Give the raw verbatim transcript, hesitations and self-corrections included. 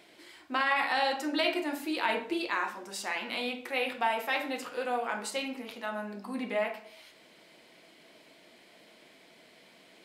Maar uh, toen bleek het een V I P-avond te zijn. En je kreeg bij vijfendertig euro aan besteding kreeg je dan een goodiebag.